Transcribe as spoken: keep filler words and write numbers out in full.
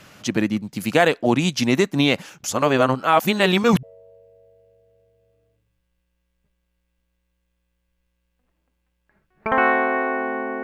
per identificare origini ed etnie, se no avevano a fine li meu